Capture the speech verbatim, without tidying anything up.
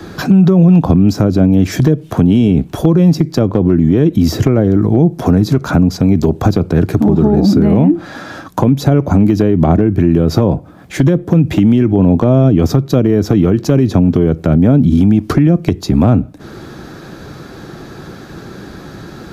한동훈 검사장의 휴대폰이 포렌식 작업을 위해 이스라엘로 보내질 가능성이 높아졌다 이렇게 보도를 했어요. 네. 검찰 관계자의 말을 빌려서 휴대폰 비밀번호가 여섯 자리에서 열 자리 정도였다면 이미 풀렸겠지만